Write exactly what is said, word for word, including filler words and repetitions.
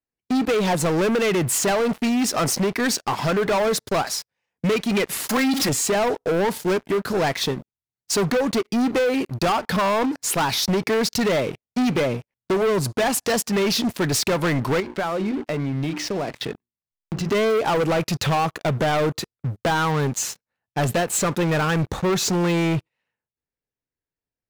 eBay has eliminated selling fees on sneakers one hundred dollars plus, making it free to sell or flip your collection. So go to ebay.com slash sneakers today. eBay, the world's best destination for discovering great value and unique selection. Today, I would like to talk about balance, as that's something that I'm personally